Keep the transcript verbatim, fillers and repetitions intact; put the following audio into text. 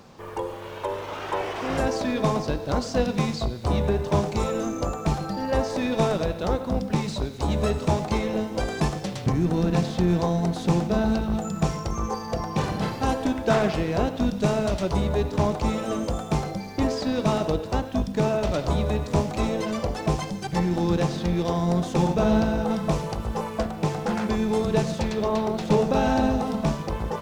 L'assurance est un service, vivez tranquille. L'assureur est un complice, vivez tranquille. Bureau d'assurance au beurre. À tout âge et à toute heure, vivez tranquille. Il sera votre à tout cœur, vivez tranquille. Bureau d'assurance au beurre. Bureau d'assurance au beurre.